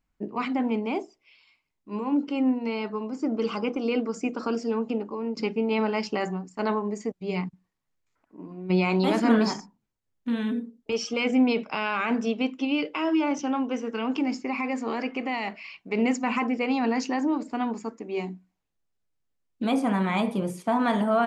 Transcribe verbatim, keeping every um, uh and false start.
واحدة من الناس ممكن آه، بنبسط بالحاجات اللي هي البسيطة خالص اللي ممكن نكون شايفين ان هي ملهاش لازمة، بس انا بنبسط بيها. م- يعني مثلا مش اسمع. مم. مش لازم يبقى عندي بيت كبير قوي عشان انبسط، انا ممكن اشتري حاجة صغيرة كده بالنسبة لحد تاني ملهاش لازمة بس انا انبسطت بيها. ماشي انا معاكي، بس فاهمه اللي هو